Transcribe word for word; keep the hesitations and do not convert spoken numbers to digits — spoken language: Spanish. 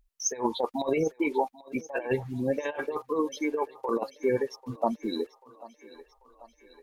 Se usa como digestivo y para disminuir el ardor producido por las fiebres infantiles.